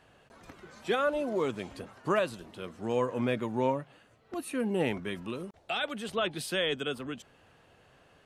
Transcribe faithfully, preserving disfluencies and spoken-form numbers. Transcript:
Johnny Worthington, president of Roar Omega Roar. What's your name, Big Blue? I would just like to say that as a rich...